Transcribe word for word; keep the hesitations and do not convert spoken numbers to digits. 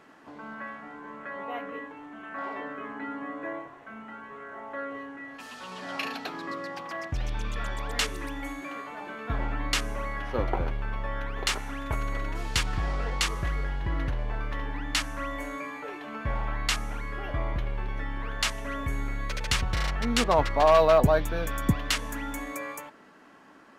It's okay. You just gonna fall out like that?